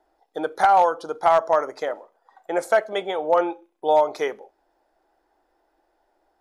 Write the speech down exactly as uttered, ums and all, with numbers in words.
in the power to the power part of the camera, in effect making it one long cable.